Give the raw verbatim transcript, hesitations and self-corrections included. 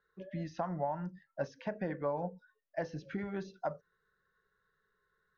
be someone as capable as his previous